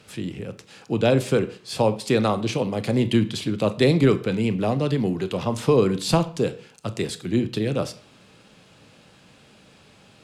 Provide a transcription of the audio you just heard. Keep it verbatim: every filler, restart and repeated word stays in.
frihet. Och därför sa Sten Andersson, man kan inte utesluta att den gruppen är inblandad i mordet, och han förutsatte att det skulle utredas.